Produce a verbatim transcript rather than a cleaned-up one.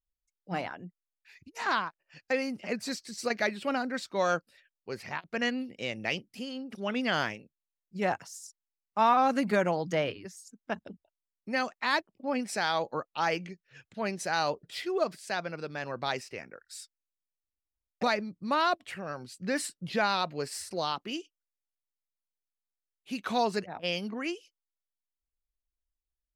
plan. Yeah. I mean, it's just, it's like, I just want to underscore what's happening in nineteen twenty-nine. Yes. All the good old days. Now, Ag points out, or Ig points out, two of seven of the men were bystanders. By mob terms, this job was sloppy. He calls it yeah. angry.